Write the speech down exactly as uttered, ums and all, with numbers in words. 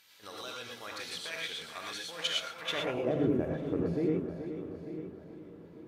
An eleven-point inspection on this four-shot. Checking everything for the safety.